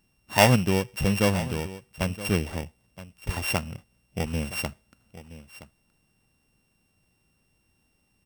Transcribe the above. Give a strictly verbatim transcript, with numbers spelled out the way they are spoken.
好很多，成熟很多，但最后他上了，我没有上，我没有上。